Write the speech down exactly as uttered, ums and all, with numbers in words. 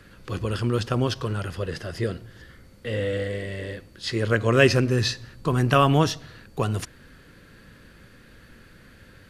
Pues por ejemplo estamos con la reforestación. Eh, si recordáis, antes comentábamos cuando